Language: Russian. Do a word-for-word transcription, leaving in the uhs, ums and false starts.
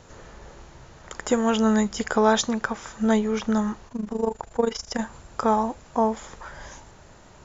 где можно найти калашников на южном блокпосте call of